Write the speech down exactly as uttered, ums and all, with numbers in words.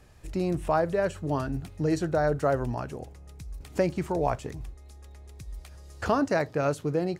fifteen five dash one laser diode driver module. Thank you for watching. Contact us with any